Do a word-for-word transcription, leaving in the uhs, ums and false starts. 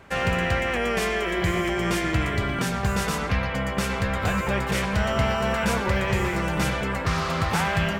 And I cannot away. And